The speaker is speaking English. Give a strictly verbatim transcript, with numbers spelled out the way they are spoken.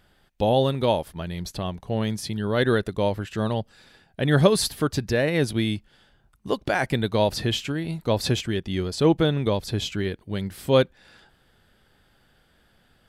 Ball and Golf. My name's Tom Coyne, senior writer at the Golfers Journal, and your host for today as we look back into golf's history, golf's history at the U S Open, golf's history at Winged Foot.